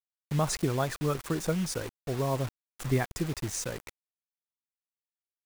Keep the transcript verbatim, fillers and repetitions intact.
The muscular likes work for its own sake, or rather, for the activity's sake.